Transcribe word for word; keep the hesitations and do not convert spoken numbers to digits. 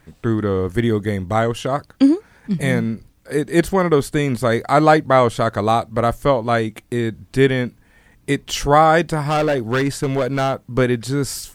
through the video game BioShock. Mm-hmm. Mm-hmm. And it, it's one of those things, like, I like BioShock a lot, but I felt like it didn't, it tried to highlight race and whatnot, but it just